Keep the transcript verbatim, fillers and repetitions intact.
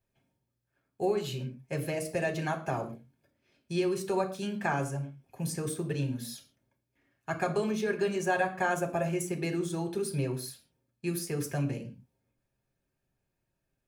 Hoje é véspera de Natal e eu estou aqui em casa com seus sobrinhos. Acabamos de organizar a casa para receber os outros meus e os seus também.